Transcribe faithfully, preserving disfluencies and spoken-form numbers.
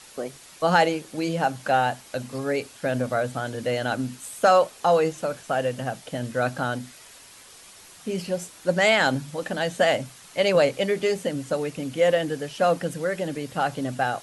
Well, Heidi, we have got a great friend of ours on today, and I'm so always so excited to have Ken Druck on. He's just the man. What can I say? Anyway, introduce him so we can get into the show, because we're going to be talking about